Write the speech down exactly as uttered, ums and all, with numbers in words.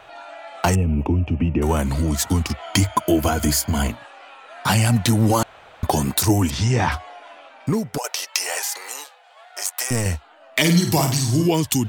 I am going to be the one who is going to take over this mine. I am the one in control here. Nobody dares me. Is there anybody who wants to